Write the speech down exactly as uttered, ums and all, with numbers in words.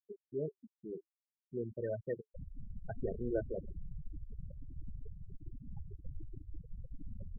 siempre va a ser hacia arriba, hacia arriba.